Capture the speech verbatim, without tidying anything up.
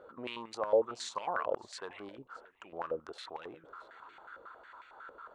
means all this sorrow, said he to one of the slaves.